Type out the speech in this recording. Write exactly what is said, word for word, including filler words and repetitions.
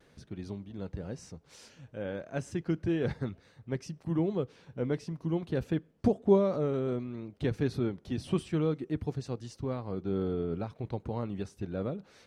parce que les zombies l'intéressent. Euh, à ses côtés, Maxime Coulombe, euh, Maxime Coulombe qui a fait pourquoi, euh, qui a fait ce, qui est sociologue et professeur d'histoire de l'art contemporain à l'université de Laval,